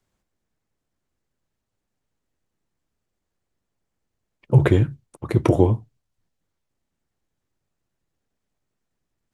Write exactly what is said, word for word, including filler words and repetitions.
Ok, ok, pourquoi?